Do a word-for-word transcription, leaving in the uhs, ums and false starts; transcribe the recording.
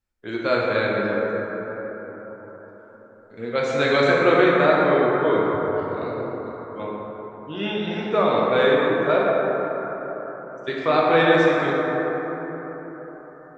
Ele tá velho já. O negócio, esse negócio é aproveitar, meu, pô. Ah, bom. Hum, então, daí, sabe? Você tem que falar pra ele assim que